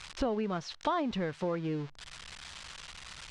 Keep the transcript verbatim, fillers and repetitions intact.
So we must find her for you.